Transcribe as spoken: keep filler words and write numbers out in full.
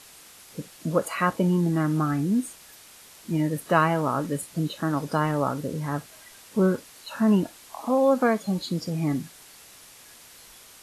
what's happening in our minds, you know, this dialogue, this internal dialogue that we have, we're turning all of our attention to Him.